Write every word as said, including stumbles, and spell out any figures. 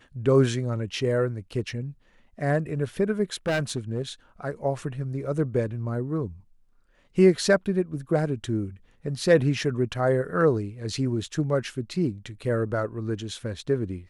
dozing on a chair in the kitchen, and in a fit of expansiveness I offered him the other bed in my room. He accepted it with gratitude, and said he should retire early, as he was too much fatigued to care about religious festivities.